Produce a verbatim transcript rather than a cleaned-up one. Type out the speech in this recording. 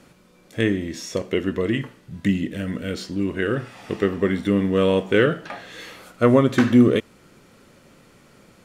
Hey, sup everybody, B M S Lou here. Hope everybody's doing well out there. I wanted to do a